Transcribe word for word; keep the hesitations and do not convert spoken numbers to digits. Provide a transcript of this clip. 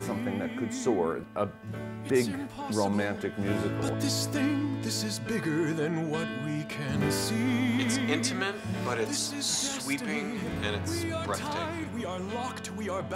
Something that could soar, a big romantic musical. But this thing, this is bigger than what we can see. It's intimate, but it's sweeping and it's breathtaking. We are locked, we are